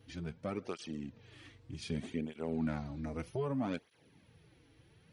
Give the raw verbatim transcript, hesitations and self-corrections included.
de expertos y, y se generó una, una reforma.